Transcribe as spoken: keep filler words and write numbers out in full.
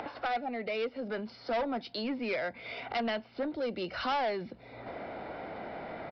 five hundred days has been so much easier, and that's simply because